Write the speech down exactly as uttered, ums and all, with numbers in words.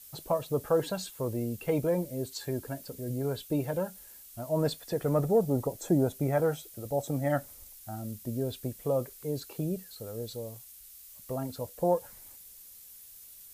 As part of the process for the cabling is to connect up your U S B header. Now, on this particular motherboard, we've got two U S B headers at the bottom here, and the U S B plug is keyed, so there is a, a blanked off port.